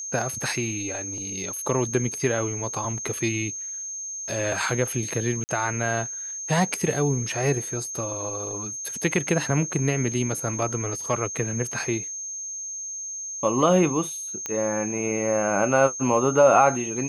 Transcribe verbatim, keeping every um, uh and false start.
لا، افتحي يعني افكار قدامي كتير قوي، مطعم، كافيه، أه حاجه في الكارير بتاعنا. في حاجات كتير قوي، مش عارف يا اسطى. تفتكر كده احنا ممكن نعمل ايه مثلا بعد ما نتخرج؟ كده نفتح ايه؟ والله بص يعني، انا الموضوع ده قاعد يشغلني